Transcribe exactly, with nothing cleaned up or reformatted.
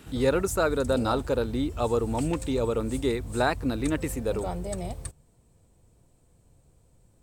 ಎರಡು ಸಾವಿರದ ನಾಲ್ಕರಲ್ಲಿ ಅವರು ಮಮ್ಮುಟ್ಟಿ ಅವರೊಂದಿಗೆ ಬ್ಲ್ಯಾಕ್ನಲ್ಲಿ ನಟಿಸಿದರು.